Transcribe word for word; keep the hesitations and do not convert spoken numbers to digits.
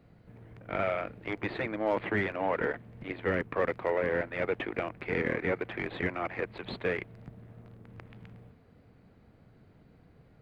Uh, you'd be seeing them all three in order. He's very protocolaire, and the other two don't care. The other two you see are not heads of state.